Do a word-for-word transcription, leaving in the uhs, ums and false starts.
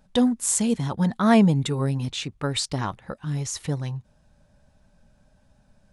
"Don't say that when I'm enduring it," she burst out, her eyes filling.